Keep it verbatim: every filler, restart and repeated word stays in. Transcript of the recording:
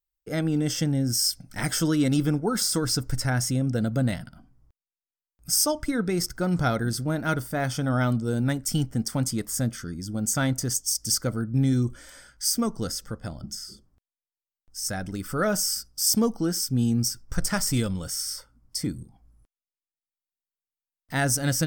Ammunition is actually an even worse source of potassium than a banana. Saltpeter-based gunpowders went out of fashion around the nineteenth and twentieth centuries when scientists discovered new, smokeless propellants. Sadly for us, smokeless means potassiumless, too. As an essential